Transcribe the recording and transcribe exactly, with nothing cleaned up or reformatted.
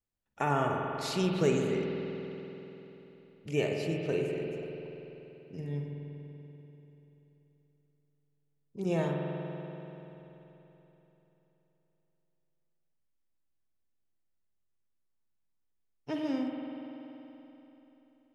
Um, she plays it. Yeah, she plays it. Mm-hmm. Yeah. Mm-hmm.